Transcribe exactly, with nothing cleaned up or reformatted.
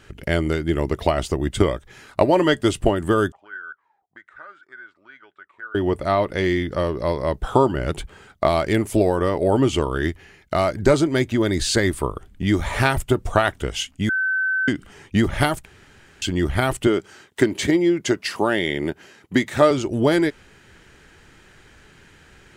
and the, you know, the class that we took. I want to make this point very clear. Because it is legal to carry without a, a, a permit uh, in Florida or Missouri, uh, doesn't make you any safer. You have to practice. You, you have to, and you have to continue to train, because when it